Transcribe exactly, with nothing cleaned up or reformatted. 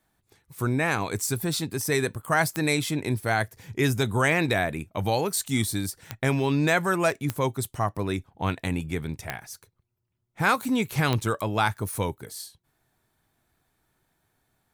For now, it's sufficient to say that procrastination, in fact, is the granddaddy of all excuses and will never let you focus properly on any given task. How can you counter a lack of focus?